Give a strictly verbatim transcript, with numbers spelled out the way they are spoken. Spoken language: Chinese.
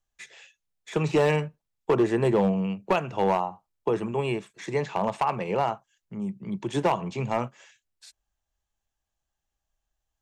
生鲜或者是那种罐头啊，或者什么东西时间长了发霉了，你你不知道，你经常